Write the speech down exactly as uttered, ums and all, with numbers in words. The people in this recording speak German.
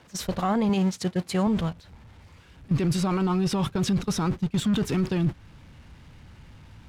das Vertrauen in die Institution dort. In dem Zusammenhang ist auch ganz interessant, die Gesundheitsämter in